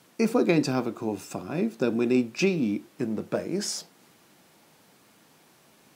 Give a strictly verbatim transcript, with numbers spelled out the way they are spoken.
If we're going to have a chord five, then we need G in the bass.